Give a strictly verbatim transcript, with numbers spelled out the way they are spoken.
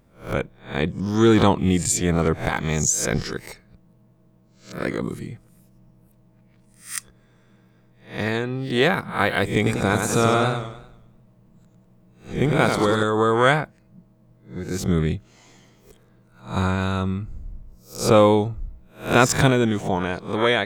but I really don't need to see another Batman-centric Lego movie. And yeah, I, I think that's uh, I think that's where where we're at with this movie. Um, so that's kind of the new format. The way I